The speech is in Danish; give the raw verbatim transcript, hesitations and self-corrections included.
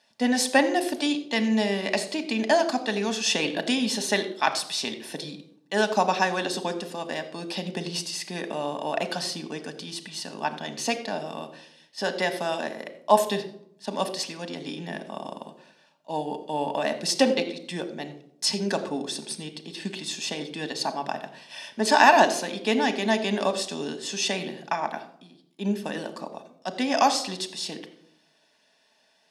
Den er spændende, fordi den, øh, altså det, det er en edderkop, der lever socialt, og det er i sig selv ret specielt, fordi edderkopper har jo ellers rygte for at være både kannibalistiske og, og aggressive, ikke? Og de spiser jo andre insekter, og så derfor øh, ofte, som oftest lever de alene, og, og, og, og er bestemt ikke et dyr, man tænker på som sådan et, et hyggeligt socialt dyr, der samarbejder. Men så er der altså igen og igen og igen opstået sociale arter i, inden for edderkopper, og det er også lidt specielt.